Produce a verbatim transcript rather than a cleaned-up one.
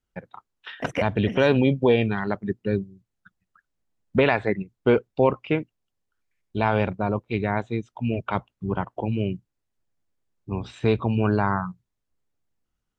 ¿verdad? Es que La película es muy buena, la película es muy... Ve la serie, pe- porque la verdad lo que ella hace es como capturar como, no sé, como la,